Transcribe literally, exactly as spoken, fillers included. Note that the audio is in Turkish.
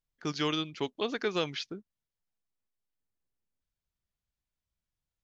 Michael Jordan çok fazla kazanmıştı.